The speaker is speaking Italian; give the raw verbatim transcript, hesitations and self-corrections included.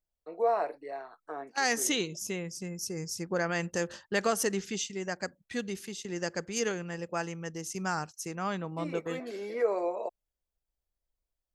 Avanguardia anche Eh sì, quella. sì, sì, sì, sicuramente le cose difficili da cap- più difficili da capire o nelle quali immedesimarsi, no? In un mondo Sì, che... quindi io